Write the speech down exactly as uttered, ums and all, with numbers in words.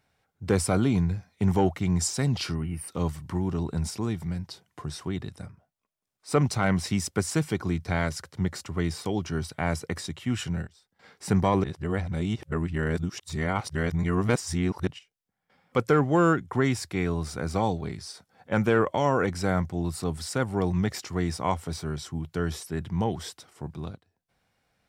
Dessalines, invoking centuries of brutal enslavement, persuaded them. Sometimes he specifically tasked mixed-race soldiers as executioners, but there were grayscales as always, and there are examples of several mixed-race officers who thirsted most for blood.